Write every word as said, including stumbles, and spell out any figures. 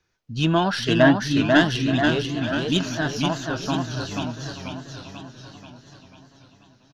Dimanche et lundi vingt juillet mille cinq cent soixante-dix-huit.